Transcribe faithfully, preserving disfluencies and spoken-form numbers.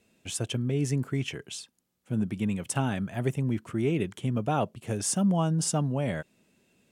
They're such amazing creatures. From the beginning of time, everything we've created came about because someone, somewhere,